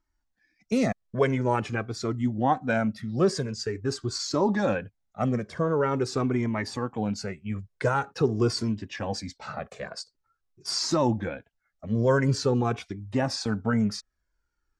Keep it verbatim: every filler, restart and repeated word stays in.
And when you launch an episode, you want them to listen and say, this was so good. I'm going to turn around to somebody in my circle and say, you've got to listen to Chelsea's podcast. It's so good. I'm learning so much. The guests are bringing